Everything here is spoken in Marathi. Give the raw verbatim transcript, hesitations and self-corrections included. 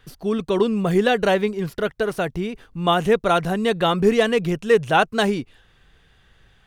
स्कूलकडून महिला ड्रायव्हिंग इन्स्ट्रक्टरसाठी माझे प्राधान्य गांभीर्याने घेतले जात नाही.